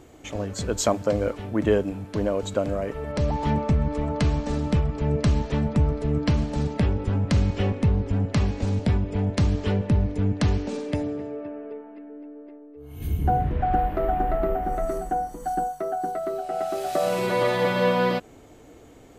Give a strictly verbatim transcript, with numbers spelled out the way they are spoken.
It's, it's something that we did and we know it's done right.